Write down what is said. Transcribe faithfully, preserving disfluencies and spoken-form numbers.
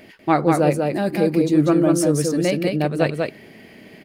Mark was, Mark like, was like, okay, okay, would you run around Silverstone naked? And I was like, like